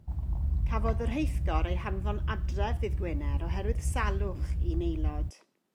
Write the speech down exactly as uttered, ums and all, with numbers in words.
Cafodd yr rheithgor ei hanfon adref ddydd Gwener oherwydd salwch un aelod.